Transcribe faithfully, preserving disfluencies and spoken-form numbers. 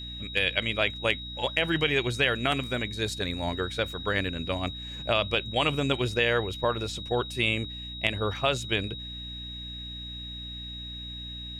I mean, like, like everybody that was there, none of them exist any longer except for Brandon and Dawn. Uh, but one of them that was there was part of the support team, and her husband